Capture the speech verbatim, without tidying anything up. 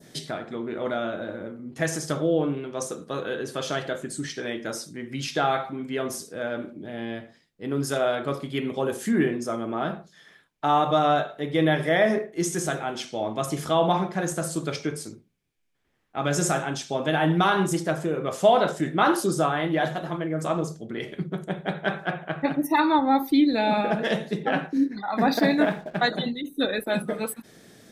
oder äh, Testosteron was, was ist wahrscheinlich dafür zuständig, dass wie, wie stark wir uns äh, in unserer gottgegebenen Rolle fühlen, sagen wir mal. Aber äh, generell ist es ein Ansporn. Was die Frau machen kann, ist das zu unterstützen. Aber es ist ein Ansporn. Wenn ein Mann sich dafür überfordert fühlt, Mann zu sein, ja, dann haben wir ein ganz anderes Problem. Das haben aber viele. Ja. Aber schön, dass es bei dir nicht so ist. Also das ist